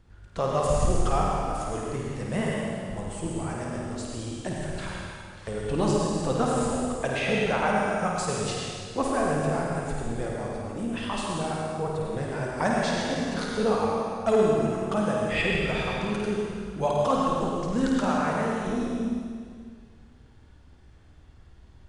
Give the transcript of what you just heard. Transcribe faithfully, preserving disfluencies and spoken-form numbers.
تدفق مفعول به تمام منصوب علامة نصبه الفتحة. تنصب تدفق الحبر على رأس الرجل. وفعلا في عام ألف وثمانمائة وأربعة وثمانين حصل كوترمان على شهادة اختراع أول قلم حبر حقيقي، وقد أطلق عليه